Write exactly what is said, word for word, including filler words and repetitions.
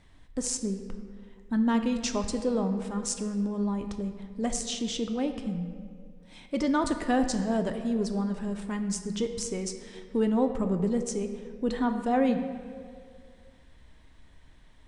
Asleep, and Maggie trotted along faster and more lightly, lest she should wake him. It did not occur to her that he was one of her friends the gypsies, who in all probability would have very